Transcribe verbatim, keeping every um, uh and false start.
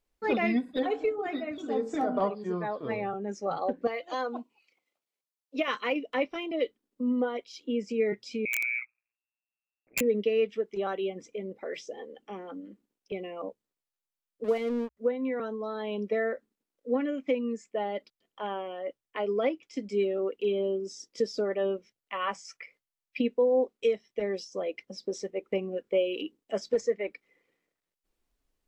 Like I, I feel like I've said some things about too? my own as well, but um, yeah, I I find it much easier to to engage with the audience in person. Um, you know, when when you're online, there one of the things that uh, I like to do is to sort of ask people if there's like a specific thing that they a specific